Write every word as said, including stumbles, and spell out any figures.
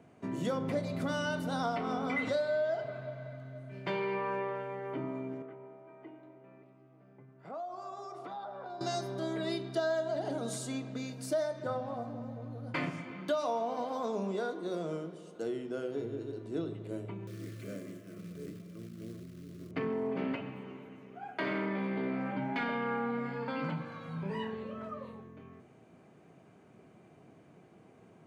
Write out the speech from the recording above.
Your petty crimes are, yeah. Hold firm as the return, she beats at your door, yeah, yeah. Stay there till he came, he came, they no more.